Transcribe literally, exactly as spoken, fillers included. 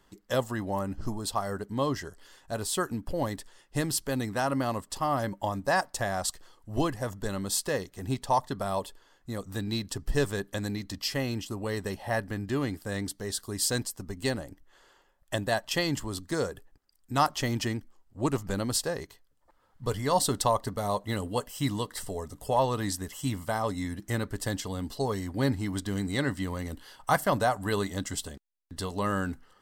everyone who was hired at Moser. At a certain point, him spending that amount of time on that task would have been a mistake. And he talked about, you know, the need to pivot and the need to change the way they had been doing things basically since the beginning. And that change was good. Not changing would have been a mistake. But he also talked about, you know, what he looked for, the qualities that he valued in a potential employee when he was doing the interviewing. And I found that really interesting to learn